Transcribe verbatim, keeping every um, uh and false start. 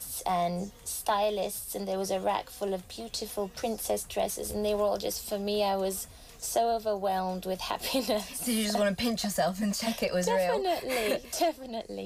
and stylists, and there was a rack full of beautiful princess dresses, and they were all just for me. I was so overwhelmed with happiness. Did you just want to pinch yourself and check it was definitely, real? Definitely, definitely.